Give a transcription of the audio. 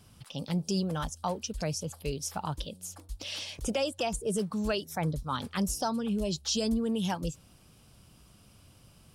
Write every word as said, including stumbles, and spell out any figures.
and demonize ultra-processed foods for our kids. Today's guest is a great friend of mine and someone who has genuinely helped me